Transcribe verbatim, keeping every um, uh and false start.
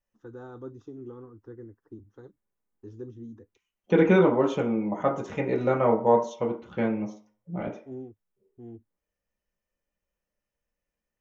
فده بادي شيمينج لو انا قلت لك انك تخين، فاهم؟ بس ده مش بايدك. كده كده ما بقولش ان حد تخين الا انا وبعض اصحابي التخان مثلا، عادي. مم. مم.